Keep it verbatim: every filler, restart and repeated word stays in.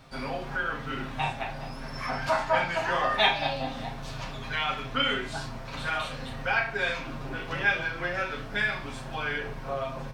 An old pair of boots in the yard. Now the boots, now back then we had the, we had the panel display. Uh,